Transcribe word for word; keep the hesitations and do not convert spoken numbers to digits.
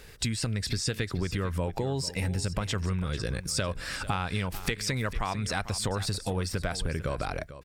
do something specific with your vocals, and there's a bunch of room noise in it. So, uh, you know, fixing your problems at the source is always the best way to go about it.